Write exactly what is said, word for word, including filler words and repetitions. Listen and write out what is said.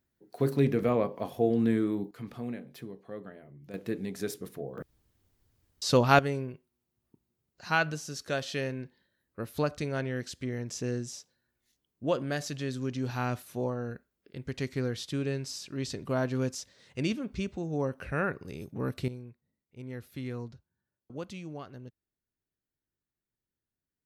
quickly develop a whole new component to a program that didn't exist before. So having had this discussion, reflecting on your experiences, what messages would you have for, in particular, students, recent graduates, and even people who are currently working in your field? What do you want them to